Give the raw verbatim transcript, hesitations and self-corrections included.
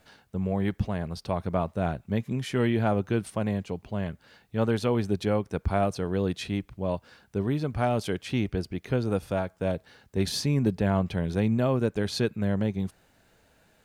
the more you plan. Let's talk about that. Making sure you have a good financial plan. You know, there's always the joke that pilots are really cheap. Well, the reason pilots are cheap is because of the fact that they've seen the downturns. They know that they're sitting there making